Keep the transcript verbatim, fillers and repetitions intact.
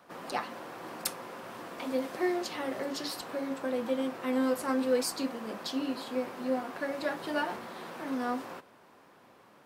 yeah. I did a purge, had urges to purge, but I didn't. I know it sounds really stupid, like, geez, you you want to purge after that? I don't know.